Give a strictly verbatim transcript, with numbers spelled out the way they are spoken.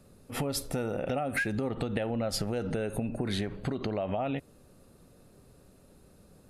A fost drag și dor totdeauna să văd cum curge prutul la vale.